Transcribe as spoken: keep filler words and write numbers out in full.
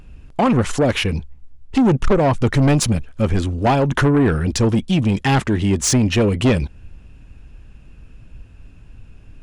On reflection, he would put off the commencement of his wild career until the evening after he had seen Joe again.